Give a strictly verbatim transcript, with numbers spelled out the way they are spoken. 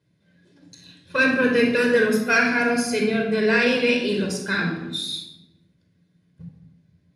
Fue protector de los pájaros, señor del aire y los campos.